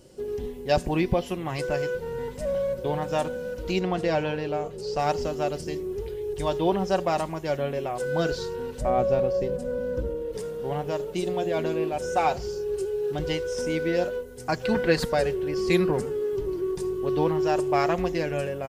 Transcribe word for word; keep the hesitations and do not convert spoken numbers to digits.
या पूर्वीपासून माहीत आहेत. दोन हजार तीन मध्ये आढळलेला सार्स आजार असेल किंवा दोन हजार बारा मध्ये आढळलेला मर्स हा आजार असेल. दोन हजार तीन मध्ये आढळलेला सार्स म्हणजे सिव्हिअर अक्यूट रेस्पिरेटरी सिंड्रोम व दोन हजार बारा मध्ये आढळलेला